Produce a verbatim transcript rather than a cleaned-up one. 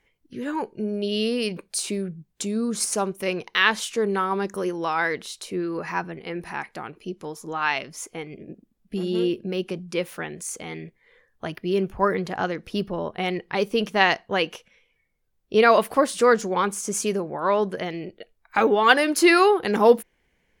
You don't need to do something astronomically large to have an impact on people's lives and be mm-hmm. make a difference and like be important to other people. And I think that like, you know, of course George wants to see the world and I want him to and hope